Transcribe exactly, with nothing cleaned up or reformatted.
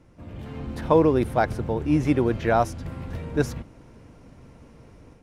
Totally flexible, easy to adjust. This